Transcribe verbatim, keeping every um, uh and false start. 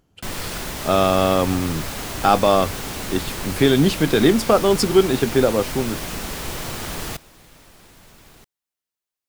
Ähm, aber ich empfehle nicht mit der Lebenspartnerin zu gründen, ich empfehle aber schon mit